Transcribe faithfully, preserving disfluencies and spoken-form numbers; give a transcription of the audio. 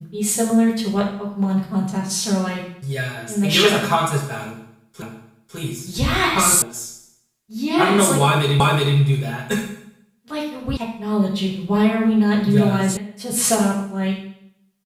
be similar to what Pokemon contests are like. Yes. And there was a contest battle. Please. Yes. Contest. Yes. I don't know like, why they didn't why they didn't do that. Like we technology, why are we not utilizing yes. it to set up like